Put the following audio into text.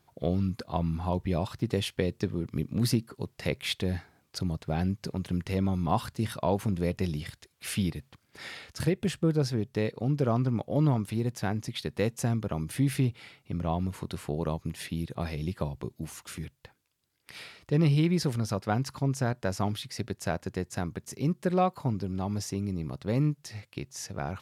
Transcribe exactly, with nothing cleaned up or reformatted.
Und am halb acht Uhr später wird mit Musik und Texten zum Advent unter dem Thema «Mach dich auf und werde Licht» gefeiert. Das Krippenspiel das wird dann unter anderem auch noch am vierundzwanzigsten Dezember am fünf Uhr im Rahmen der Vorabendfeier an Heiligabend aufgeführt. Diesen Hinweis auf ein Adventskonzert, der Samstag, siebzehnten Dezember zu Interlaken unter dem Namen «Singen im Advent» gibt es Werke